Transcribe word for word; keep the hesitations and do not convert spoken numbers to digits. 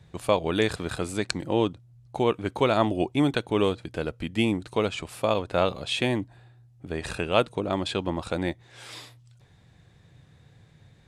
שופר הולך וחזק מאוד, כל, וכל העם רואים את הקולות ואת הלפידים, את כל השופר ואת ההר עשן, ויחרד כל העם אשר במחנה.